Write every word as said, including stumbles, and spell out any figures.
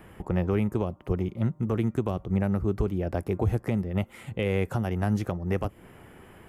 僕ね、ドリンクバーとドリ、んドリンクバーとミラノ風ドリアだけごひゃくえんでね、えー、かなり何時間も粘って、